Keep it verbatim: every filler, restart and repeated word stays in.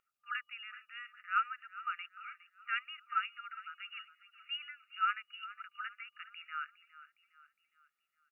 குளத்திலிருந்து ராமதுக்கு அணைக்குள் தண்ணீர் பாய்ந்தோடும் வகையில் சீலம் ஜானகி ஒரு குளத்தை கட்டினார்.